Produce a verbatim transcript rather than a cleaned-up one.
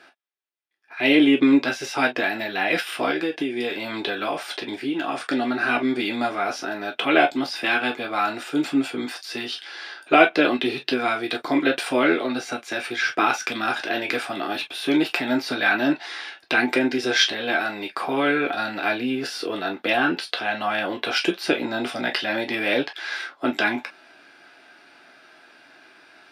Hi ihr Lieben, das ist heute eine Live-Folge, die wir im The Loft in Wien aufgenommen haben. Wie immer war es eine tolle Atmosphäre. Wir waren fünfundfünfzig Leute und die Hütte war wieder komplett voll und es hat sehr viel Spaß gemacht, einige von euch persönlich kennenzulernen. Danke an dieser Stelle an Nicole, an Alice und an Bernd, drei neue UnterstützerInnen von Erklär mir die Welt, und danke